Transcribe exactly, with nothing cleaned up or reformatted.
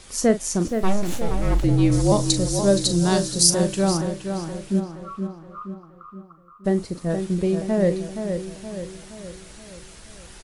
Said something, then knew what her throat and mouth was so dry, and prevented her from being heard.